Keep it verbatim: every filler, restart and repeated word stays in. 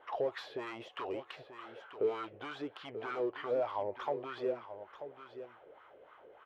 Je crois que c'est historique. Euh, deux équipes de la Haute-Loire en trente-deuxième.